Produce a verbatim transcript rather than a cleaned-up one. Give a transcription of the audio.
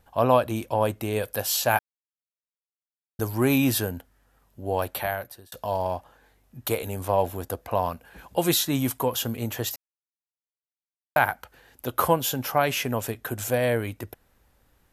I like the idea of the sat, the reason why characters are getting involved with the plant. Obviously, you've got some interesting sap. The concentration of it could vary.